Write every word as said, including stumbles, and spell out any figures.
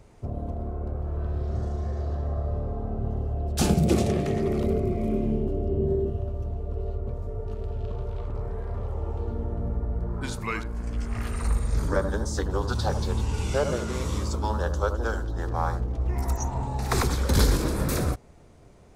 This place. Remnant signal detected. There may be a usable network node nearby.